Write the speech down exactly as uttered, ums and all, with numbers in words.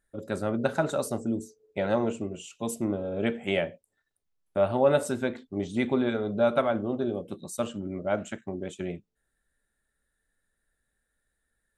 كذا ما بتدخلش اصلا فلوس، يعني هو مش مش قسم ربحي يعني. فهو نفس الفكره، مش دي كل ده تبع البنود اللي ما بتتاثرش بالمبيعات بشكل مباشر يعني.